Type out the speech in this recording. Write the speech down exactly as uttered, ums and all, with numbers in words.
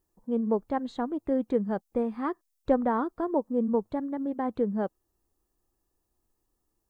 một nghìn một trăm sáu mươi tư trường hợp T H, trong đó có một nghìn một trăm năm mươi ba trường hợp